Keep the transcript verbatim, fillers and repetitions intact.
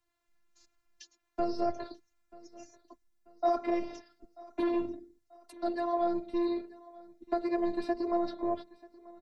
Ok, andiamo avanti, praticamente settimana scorsa,